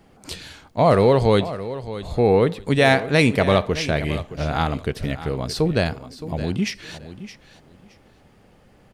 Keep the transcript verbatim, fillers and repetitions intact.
Arról, hogy, hogy, hogy ugye leginkább a lakossági államkötvényekről van szó, de amúgy is.